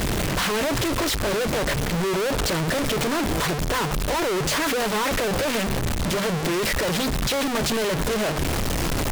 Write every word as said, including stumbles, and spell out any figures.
भारत के कुछ पर्यटक यूरोप जाकर कितना भद्दा और ओछा व्यवहार करते हैं, यह देखकर ही चिढ़ मचने लगती है।